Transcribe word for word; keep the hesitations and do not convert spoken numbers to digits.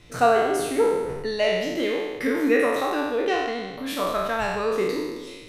Travaillons sur la vidéo que vous êtes en train de regarder. Du coup, je suis en train de faire la voix off et tout.